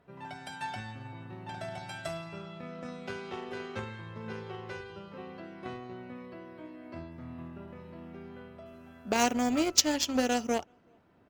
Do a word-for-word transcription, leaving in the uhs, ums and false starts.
برنامه چشم به راه را